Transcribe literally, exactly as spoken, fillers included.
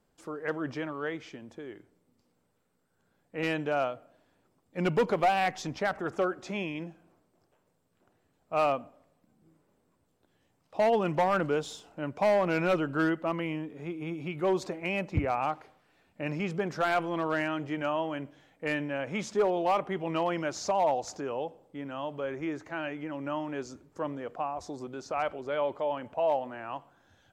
for every generation too. And uh, in the book of Acts, in chapter thirteen, uh, Paul and Barnabas, and Paul and another group, I mean, he, he goes to Antioch, and he's been traveling around, you know, and, and uh, he's still, a lot of people know him as Saul still, you know, but he is kind of, you know, known as, from the apostles, the disciples, they all call him Paul now.